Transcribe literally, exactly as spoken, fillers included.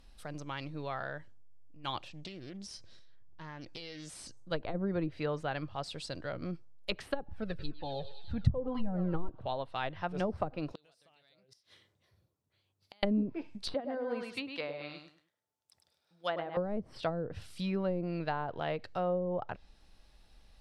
friends of mine who are not dudes, um, is like everybody feels that imposter syndrome, except for the people who totally are not qualified, have no fucking clue what they're doing. And generally speaking, whenever I start feeling that like, oh, I